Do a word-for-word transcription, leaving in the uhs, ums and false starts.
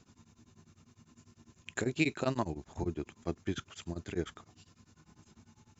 Какие каналы входят в подписку Смотрешка?